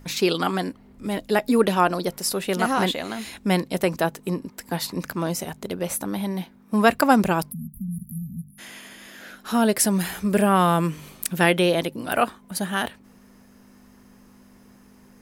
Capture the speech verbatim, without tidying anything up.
skillnad, men, men eller, jo, det har nog jättestor skillnad, men, skillnad. Men jag tänkte att inte, kanske inte kan man ju säga att det är det bästa med henne. Hon verkar vara en bra, ha liksom bra värderingar och, och så här.